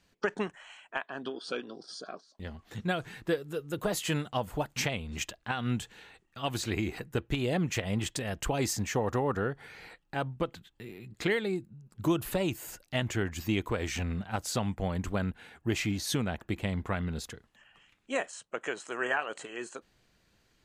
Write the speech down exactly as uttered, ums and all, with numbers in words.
Britain and also north-south. Yeah. Now, the, the the question of what changed, and obviously the P M changed uh, twice in short order, uh, but uh, clearly good faith entered the equation at some point when Rishi Sunak became Prime Minister. Yes, because the reality is that